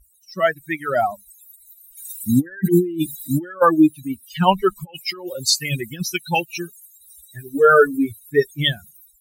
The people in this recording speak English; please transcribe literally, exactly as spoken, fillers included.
tried to figure out where do we, where are we to be countercultural and stand against the culture, and where do we fit in?